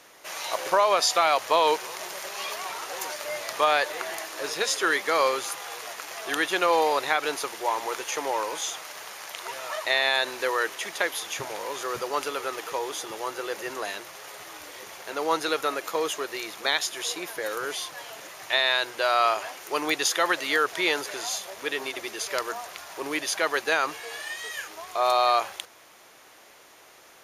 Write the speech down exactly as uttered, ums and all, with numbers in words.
a proa style boat, but as history goes, the original inhabitants of Guam were the Chamorros, and there were two types of Chamorros. There were the ones that lived on the coast and the ones that lived inland. And the ones that lived on the coast were these master seafarers. And uh, when we discovered the Europeans, because we didn't need to be discovered, when we discovered them, uh,